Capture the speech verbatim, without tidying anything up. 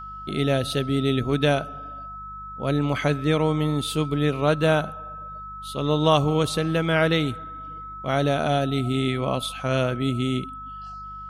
إلى سبيل الهدى والمحذر من سبل الردى، صلى الله وسلم عليه وعلى آله وأصحابه